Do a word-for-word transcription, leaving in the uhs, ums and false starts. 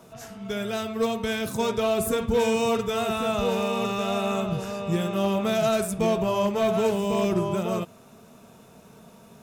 دلم رو به خدا سپردم، یه نامه از بابام آوردم.